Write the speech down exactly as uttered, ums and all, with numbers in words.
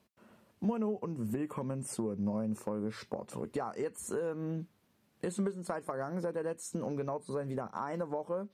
Moin und willkommen zur neuen Folge Sportverrückt. Ja, jetzt ähm, ist ein bisschen Zeit vergangen seit der letzten, um genau zu sein, wieder eine Woche.